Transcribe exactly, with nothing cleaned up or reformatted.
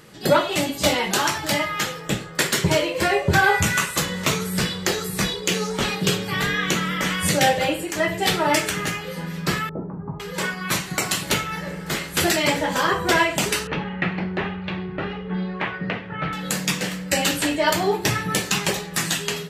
Rocking chair uplift, petticoat pumps, slow basic left and right, Samantha half right, fancy double,